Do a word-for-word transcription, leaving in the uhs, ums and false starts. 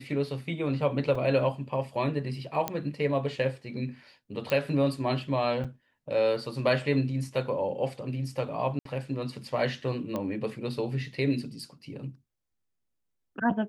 Philosophie und ich habe mittlerweile auch ein paar Freunde, die sich auch mit dem Thema beschäftigen. Und da treffen wir uns manchmal, äh, so zum Beispiel am Dienstag, oft am Dienstagabend treffen wir uns für zwei Stunden, um über philosophische Themen zu diskutieren. Ah, das